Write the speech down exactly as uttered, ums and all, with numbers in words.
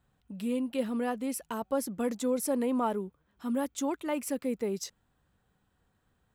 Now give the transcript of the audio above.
गेन्दकेँ हमरा दिस आपस बड्ड जोरसँ नहि मारू। हमरा चोट लागि सकैत अछि।